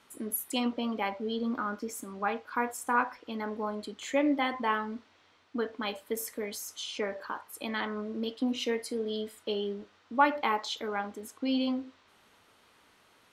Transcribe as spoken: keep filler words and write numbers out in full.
and stamping that greeting onto some white cardstock, and I'm going to trim that down with my Fiskars Sure-Cut, and I'm making sure to leave a white edge around this greeting.